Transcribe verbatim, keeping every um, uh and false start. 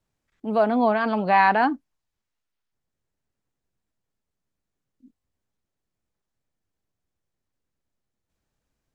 Vợ nó ngồi nó ăn lòng gà đó.